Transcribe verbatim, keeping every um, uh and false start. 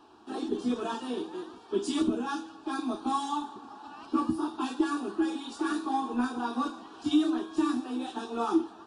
đây phải chia bờ đây phải chia bờ cam mà co trong sắp bài trang ở đây sang co của nam ra vớt chia mà trang đây nghe đằng loạn